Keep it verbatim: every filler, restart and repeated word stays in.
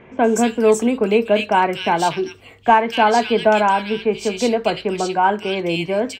संघर्ष रोकने को लेकर कार्यशाला हुई। कार्यशाला के दौरान विशेषज्ञ ने पश्चिम बंगाल के रेंजर्स